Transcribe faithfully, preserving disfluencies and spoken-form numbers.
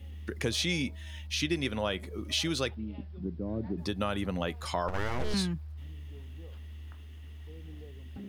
because she she didn't even like she was like the, the dog that did not even like car rides. Mm.